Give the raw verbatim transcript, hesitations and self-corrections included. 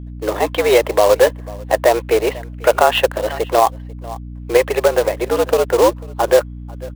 නොහැකි වී ඇති බවද ඇතැම් පිරිස් ප්‍රකාශ කර සිටිනවා. මේ පිළිබඳ වැඩිදුර තොරතුරු අද